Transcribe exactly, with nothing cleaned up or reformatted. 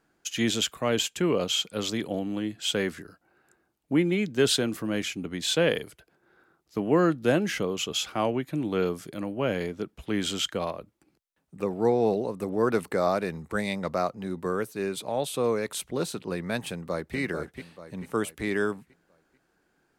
Jesus Christ to us as the only Savior. We need this information to be saved. The Word then shows us how we can live in a way that pleases God. The role of the Word of God in bringing about new birth is also explicitly mentioned by Peter. In First Peter